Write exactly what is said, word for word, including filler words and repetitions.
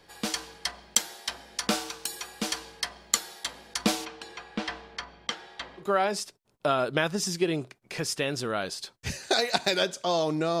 Uh, Mathis is getting Costanzarized. I, I, that's oh no.